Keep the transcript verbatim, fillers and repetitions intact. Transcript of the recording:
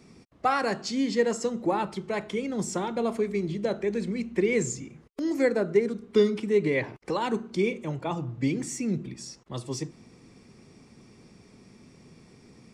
Paraty geração quatro, para quem não sabe, ela foi vendida até dois mil e treze. Um verdadeiro tanque de guerra. Claro que é um carro bem simples, mas você